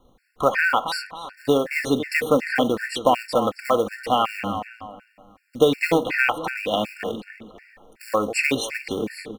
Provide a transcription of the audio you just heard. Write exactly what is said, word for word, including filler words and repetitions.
Perhaps there is a different kind of response on the part of the town. They don't have to be angry or chase kids.